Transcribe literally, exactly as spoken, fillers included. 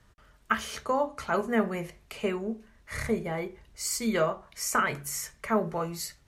Allgo, Clawdd Newydd, Cyw, Chaeau, Suo, Saets, Cowbois.